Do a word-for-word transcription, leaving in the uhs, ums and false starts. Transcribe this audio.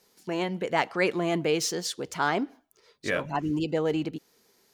land, that great land basis with time. So yeah. having the ability to be